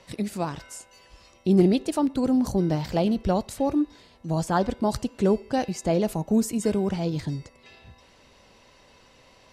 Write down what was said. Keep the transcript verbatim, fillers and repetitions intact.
aufwärts. In der Mitte des Turms kommt eine kleine Plattform, wo selber gemachte Glocken aus Teilen von Gusseisenrohr heichen.